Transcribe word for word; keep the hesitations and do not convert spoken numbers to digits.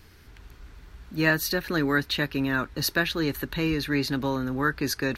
Yeah, it's definitely worth checking out, especially if the pay is reasonable and the work is good